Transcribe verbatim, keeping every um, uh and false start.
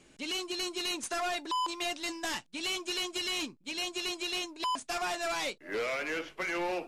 Делинь, делинь, делинь, вставай, блядь, немедленно! Делинь, делинь, делинь! Делинь, делинь, делинь, блядь, вставай давай! Я не сплю!